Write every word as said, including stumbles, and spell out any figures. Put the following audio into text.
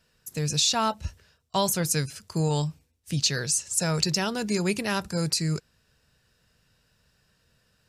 There's a shop, all sorts of cool features. So to download the Awaken app, go to